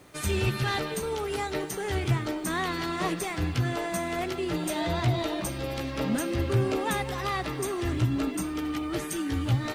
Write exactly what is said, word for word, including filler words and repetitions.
Sifatmu yang peramah dan pendiam membuat aku rindu siang.